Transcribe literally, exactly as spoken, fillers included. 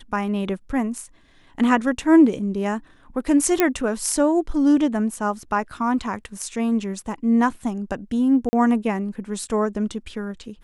by a native prince, and had returned to India, were considered to have so polluted themselves by contact with strangers that nothing but being born again could restore them to purity.